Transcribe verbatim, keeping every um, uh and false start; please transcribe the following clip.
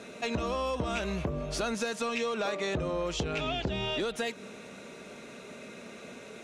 Like no one, sunsets on you like an ocean. You take